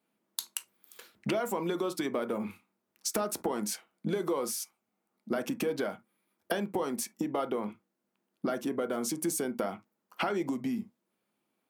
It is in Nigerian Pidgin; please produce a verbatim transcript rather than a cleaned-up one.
Drive from Lagos to Ibadan. Start point, Lagos, like Ikeja. End point, Ibadan, like Ibadan city center. How e go be?